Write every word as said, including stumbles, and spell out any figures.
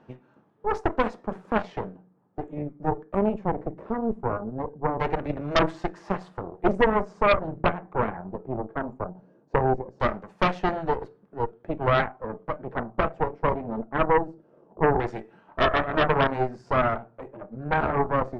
What's the best profession that, you, that any trader could come from where they're going to be the most successful? Is there a certain background that people come from? So is it a certain profession that, that people are at, or become better at trading than others? Or is it, uh, another one is uh, male versus